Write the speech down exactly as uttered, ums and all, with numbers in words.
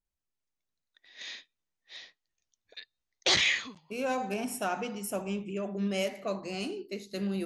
E alguém sabe disso? Alguém viu? Algum médico? Alguém testemunhou?